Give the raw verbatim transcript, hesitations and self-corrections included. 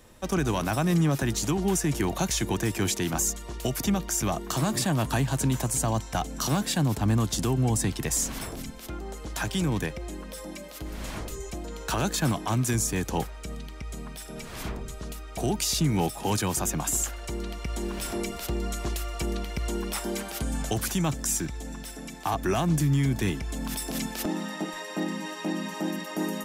トレドは長年にわたり自動合成機を各種ご提供しています。オプティマックスは科学者が開発に携わった科学者のための自動合成機です。多機能で科学者の安全性と好奇心を向上させます。オプティマックス A brand new day。